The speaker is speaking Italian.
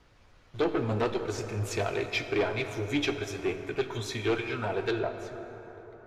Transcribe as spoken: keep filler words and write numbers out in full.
Dopo il mandato presidenziale, Cipriani fu vicepresidente del Consiglio regionale del Lazio.